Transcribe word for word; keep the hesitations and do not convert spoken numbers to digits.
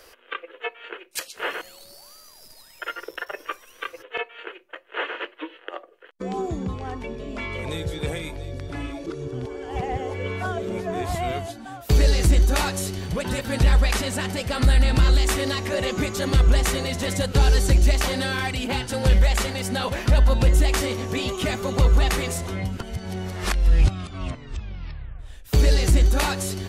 With different directions, I think I'm learning my lesson. I couldn't picture my blessing. It's just a thought, a suggestion. I already had to invest in. It's no help or protection. Be careful with weapons. Feelings and thoughts.